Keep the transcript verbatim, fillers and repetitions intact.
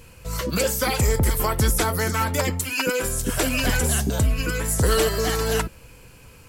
Mister A K forty-seven at the place. Yes, yes.